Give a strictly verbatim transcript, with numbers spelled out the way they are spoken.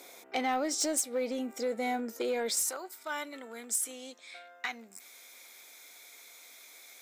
and I was just reading through them. They are so fun and whimsy and